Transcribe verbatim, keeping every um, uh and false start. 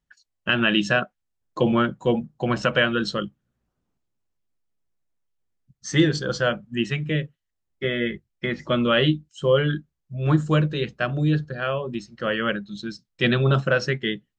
Analiza cómo, cómo, cómo está pegando el sol. Sí, o sea, o sea, dicen que, que, que es cuando hay sol muy fuerte y está muy despejado, dicen que va a llover. Entonces, tienen una frase que